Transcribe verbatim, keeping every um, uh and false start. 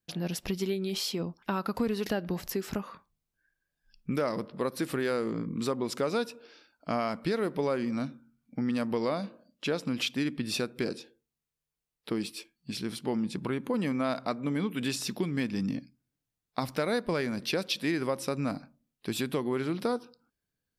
распределение сил. А какой результат был в цифрах? Да, вот про цифры я забыл сказать. Первая половина у меня была час ноль четыре пятьдесят пять. То есть, если вы вспомните про Японию, на одну минуту десять секунд медленнее. А вторая половина час четыре двадцать один. То есть итоговый результат